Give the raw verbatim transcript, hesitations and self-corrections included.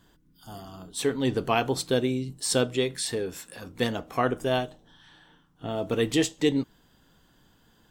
Uh, certainly the Bible study subjects have, have been a part of that, uh, but I just didn't